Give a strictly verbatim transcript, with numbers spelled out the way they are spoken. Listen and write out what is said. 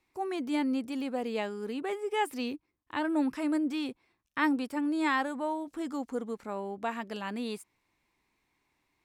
कमेडियाननि देलिभारिया ओरैबादि गाज्रि आरो नंखायमोन दि आं बिथांनि आरोबाव फैगौ फोर्बोफ्राव बाहागो लानो